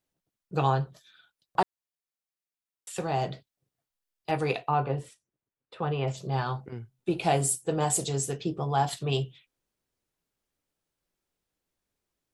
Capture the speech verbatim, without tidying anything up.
gone. I thread every August twentieth now mm. because the messages that people left me